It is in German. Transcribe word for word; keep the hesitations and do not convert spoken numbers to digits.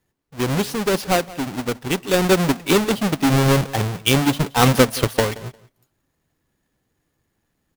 Wir müssen deshalb gegenüber Drittländern mit ähnlichen Bedingungen einen ähnlichen Ansatz verfolgen.